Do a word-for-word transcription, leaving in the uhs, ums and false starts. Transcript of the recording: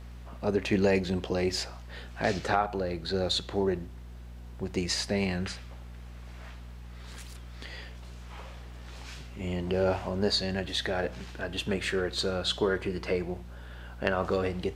other two legs in place. I had the top legs uh, supported with these stands, and uh, on this end I just got it I just make sure it's uh, square to the table, and I'll go ahead and get